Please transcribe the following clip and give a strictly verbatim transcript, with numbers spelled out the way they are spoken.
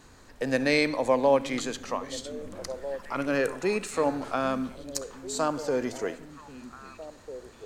In the name of our Lord Jesus Christ. And I'm going to read from um, Psalm thirty-three.